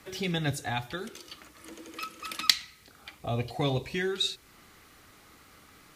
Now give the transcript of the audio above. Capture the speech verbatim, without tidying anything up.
fifteen minutes after, uh, the coil appears.